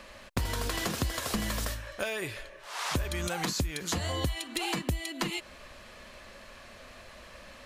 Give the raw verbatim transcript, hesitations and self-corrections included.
Hey, baby, let me see it. Jalebi, baby.